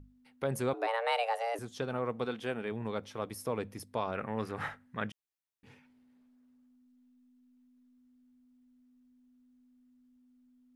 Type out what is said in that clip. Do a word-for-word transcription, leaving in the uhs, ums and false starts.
Penso che Beh, in America se se succede una roba del genere, uno caccia la pistola e ti spara, non lo so. Ma